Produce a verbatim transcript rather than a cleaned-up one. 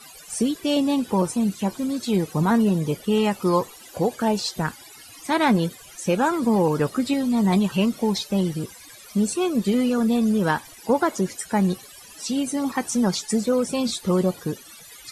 推定年俸せんひゃくにじゅうごまんえんで契約を更改した。さらに、背番号をろくじゅうななに変更している。にせんじゅうよねんにはごがつふつかにシーズン初の出場選手登録。